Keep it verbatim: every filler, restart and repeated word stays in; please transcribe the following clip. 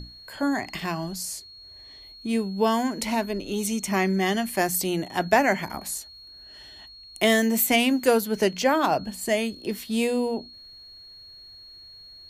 current house, you won't have an easy time manifesting a better house. And the same goes with a job. Say if you